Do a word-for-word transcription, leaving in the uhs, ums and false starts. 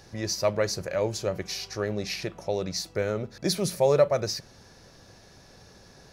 be a subrace of elves who have extremely shit quality sperm. This was followed up by the